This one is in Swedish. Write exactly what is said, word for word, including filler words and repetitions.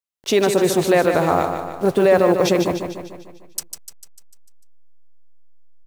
Kinas oppositionsledare har gratulerat Lukasjenko